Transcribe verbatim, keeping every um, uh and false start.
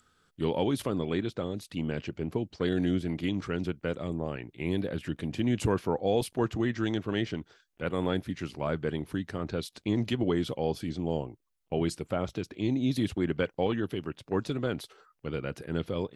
You'll always find the latest odds, team matchup info, player news, and game trends at BetOnline. And as your continued source for all sports wagering information, BetOnline features live betting, free contests, and giveaways all season long. Always the fastest and easiest way to bet all your favorite sports and events, whether that's N F L,